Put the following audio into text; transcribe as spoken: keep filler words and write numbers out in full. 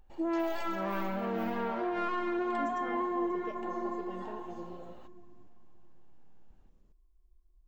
Please tell me how to get to Pasir Panjang Avenue.